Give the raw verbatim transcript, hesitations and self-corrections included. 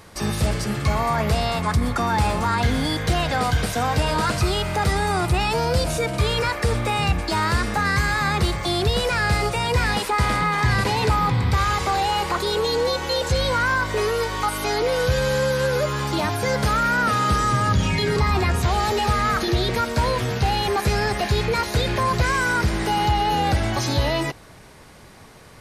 季節といえば聞こえはいいけど、それはきっと偶然に過ぎなくて、やっぱり意味なんてないさ。でも例えば君に意地悪をするやつがいるなら、それは君がとっても素敵な人だって教え